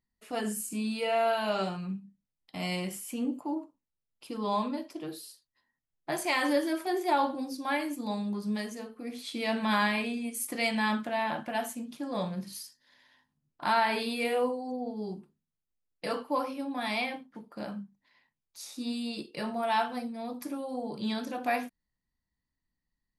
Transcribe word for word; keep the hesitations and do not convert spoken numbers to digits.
Fazia é, cinco quilômetros. Assim, às vezes eu fazia alguns mais longos, mas eu curtia mais treinar para para cinco quilômetros. Aí eu, eu corri uma época que eu morava em outro, em outra parte.